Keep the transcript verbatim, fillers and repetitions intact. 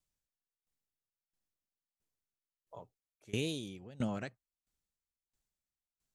Ok, bueno, ahora